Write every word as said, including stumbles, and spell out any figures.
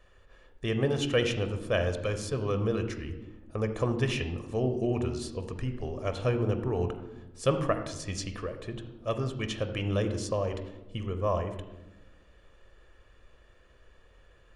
The administration of affairs, both civil and military, and the condition of all orders of the people at home and abroad, some practices he corrected, others which had been laid aside he revived.